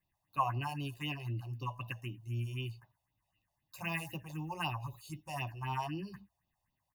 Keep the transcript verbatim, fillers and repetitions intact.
ก่อนหน้านี้ก็ยังเห็นทำตัวปกติดี ใครจะไปรู้ล่ะเขาคิดแบบนั้น